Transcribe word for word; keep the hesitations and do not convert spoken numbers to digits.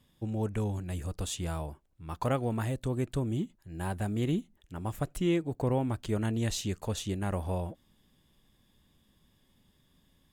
Mũndũ na ihoto ciao makoragwo mahetwo gĩtũmi na thamiri na mabatie gũkorwo makionania ciĩko ciĩna roho